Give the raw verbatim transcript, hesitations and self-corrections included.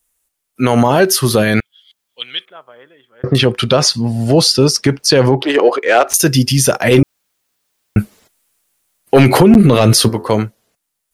normal zu sein. Und mittlerweile, ich weiß nicht, ob du das wusstest, gibt es ja wirklich auch Ärzte, die diese ein, um Kunden ranzubekommen.